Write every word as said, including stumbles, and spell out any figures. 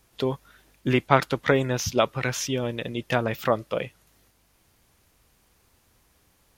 li partoprenis la operaciojn en italaj frontoj.